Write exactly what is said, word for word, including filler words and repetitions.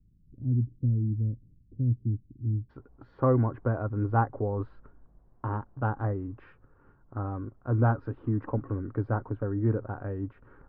I would say that Curtis is so much better than Zach was at that age. Um, and that's a huge compliment because Zach was very good at that age.